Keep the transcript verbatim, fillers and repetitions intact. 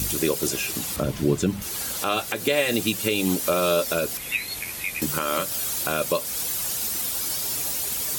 to the opposition uh, towards him. Uh, again, he came uh, uh, in power, uh, but